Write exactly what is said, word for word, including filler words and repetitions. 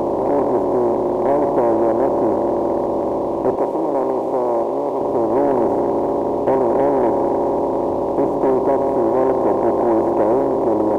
Istui kaksi valkopukuista enkeliä,